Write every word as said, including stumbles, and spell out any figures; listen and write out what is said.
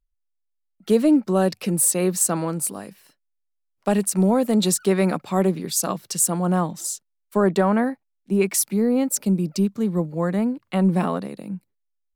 Giving blood can save someone's life. But it's more than just giving a part of yourself to someone else. For a donor, the experience can be deeply rewarding and validating.